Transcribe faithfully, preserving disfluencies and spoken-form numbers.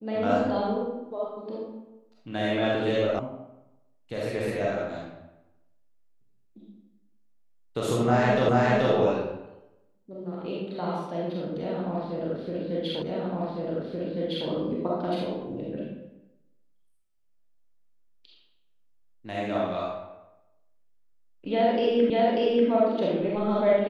मैं ही मैं बता दूँ आपको तो। नहीं, मैं तुझे ही बताऊं कैसे कैसे क्या करना है। तो सुनना है तो सुनना है तो बोल। सुनना, एक लास्ट टाइम सुनते हैं और फिर फिर फिर छोड़ते हैं और फिर फिर फिर छोड़ दूंगी, पक्का छोड़ दूंगी फिर। नहीं गाऊंगा। यार एक मिनट की बात तो चल रही है, वहां बैठ